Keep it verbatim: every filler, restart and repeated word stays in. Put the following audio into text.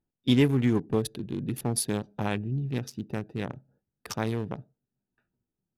Il évolue au poste de défenseur à l'Universitatea Craiova.